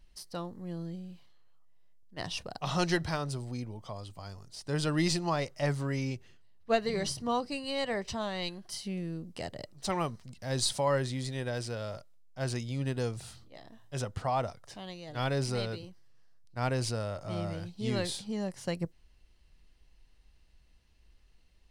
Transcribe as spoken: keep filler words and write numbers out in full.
don't really mesh well. A hundred pounds of weed will cause violence. There's a reason why every... Whether you're smoking it or trying to get it. I'm talking about as far as using it as a as a unit of... Yeah. As a product. Trying to get not it. As Maybe. a... Not as a uh, Maybe. He, look, he looks like a...